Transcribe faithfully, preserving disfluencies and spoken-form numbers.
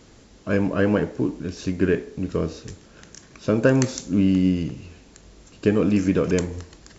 I I might put a cigarette because sometimes we cannot live without them